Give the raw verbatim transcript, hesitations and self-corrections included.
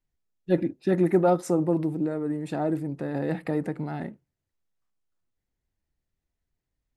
شكل شكل كده اخسر برضو في اللعبة دي، مش عارف انت ايه حكايتك معايا.